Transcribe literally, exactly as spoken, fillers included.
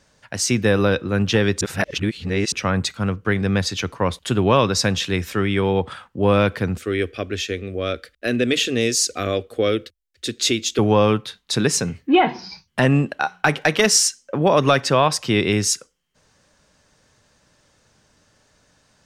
I see the longevity of is trying to kind of bring the message across to the world, essentially, through your work and through your publishing work. And the mission is, I'll quote, to teach the world to listen. Yes. And I, I guess what I'd like to ask you is,